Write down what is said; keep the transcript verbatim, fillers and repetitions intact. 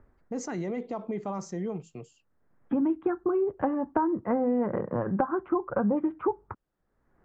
Mesela yemek yapmayı falan seviyor musunuz? Yemek yapmayı e, ben e, daha çok böyle çok